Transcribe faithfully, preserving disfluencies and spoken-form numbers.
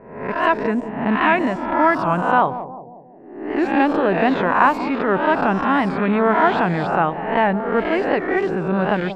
acceptance, and kindness towards oneself. This mental adventure asks you to reflect on times when you were harsh on yourself, then replace that criticism with understanding.